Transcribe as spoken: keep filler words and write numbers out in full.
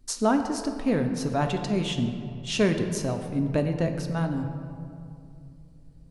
Slightest appearance of agitation showed itself in Bennydeck's manner.